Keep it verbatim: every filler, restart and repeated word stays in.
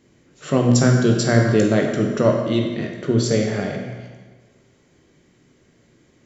From time to time they like to drop in to say hi.